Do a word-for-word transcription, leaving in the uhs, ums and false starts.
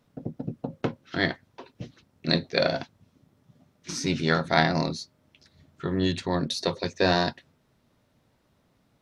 Right. Like the C V R files from uTorrent, stuff like that.